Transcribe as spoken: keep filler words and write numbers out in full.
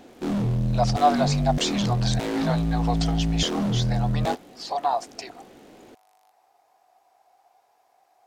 La zona de la sinapsis donde se libera el neurotransmisor se denomina zona activa.